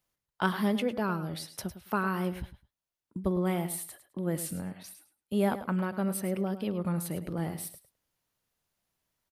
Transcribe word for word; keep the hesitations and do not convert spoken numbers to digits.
one hundred dollars to five blessed listeners. Yep, I'm not going to say lucky. We're going to say blessed.